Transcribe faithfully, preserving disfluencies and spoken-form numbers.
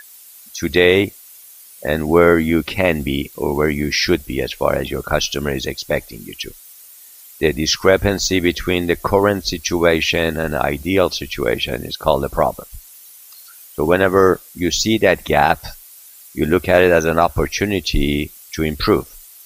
today and where you can be or where you should be as far as your customer is expecting you to. The discrepancy between the current situation and the ideal situation is called a problem. So whenever you see that gap, you look at it as an opportunity to improve.